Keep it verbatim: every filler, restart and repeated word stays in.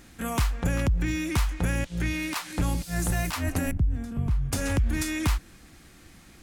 Pero baby, baby, no pensé que te quiero, baby.